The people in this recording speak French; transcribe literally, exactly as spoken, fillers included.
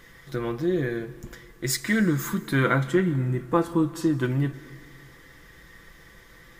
Je me demandais, euh, est-ce que le foot euh, actuel, il n'est pas trop, tu sais, dominé